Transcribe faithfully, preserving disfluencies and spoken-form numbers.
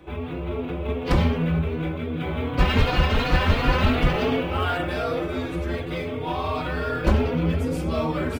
I know who's drinking water. It's a slower